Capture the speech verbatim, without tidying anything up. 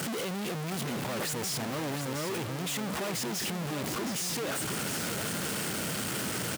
Any amusement parks this summer with low admission prices can be pretty stiff.